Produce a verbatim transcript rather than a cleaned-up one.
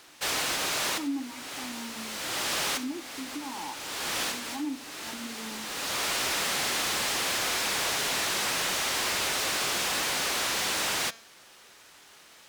คือมันมันไม่คิดหรอกว่ามันมันมี